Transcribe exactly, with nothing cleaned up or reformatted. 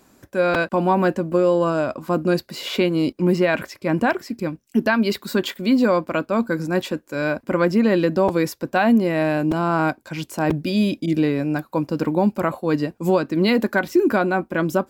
По-моему, это было в одно из посещений Музея Арктики и Антарктики. И там есть кусочек видео про то, как, значит, проводили ледовые испытания на, кажется, Оби или на каком-то другом пароходе. Вот. И мне эта картинка, она прям запала